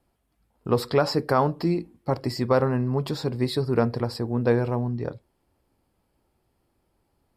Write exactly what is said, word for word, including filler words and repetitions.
Los clase County participaron en muchos servicios durante la Segunda Guerra Mundial.